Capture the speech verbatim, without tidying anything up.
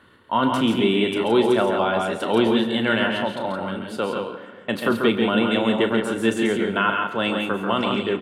on T V. It's always televised. It's always an international tournament. So, and it's for big money. The only difference is this year they're not playing for money. They're